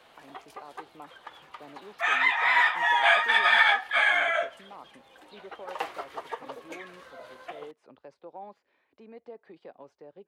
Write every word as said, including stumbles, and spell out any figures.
einzigartig macht, seine Ursprünglichkeit und dazu gehören auch die eingeführten Marken, liebevoll gestaltete Pensionen oder Hotels und Restaurants, die mit der Küche aus der Region